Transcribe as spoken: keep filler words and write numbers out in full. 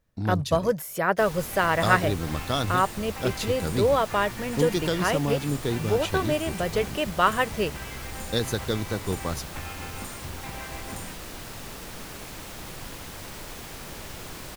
अब बहुत मंजूरी। ज्यादा गुस्सा आ रहा है। आगरे में मकान है, आपने अच्छी पिछले कवि दो हैं। अपार्टमेंट जो उनके कवि दिखाए थे समाज में कई बार वो तो शरीफ मेरे हो चुके बजट के बाहर थे। हैं। ऐसा कविता को पा सकते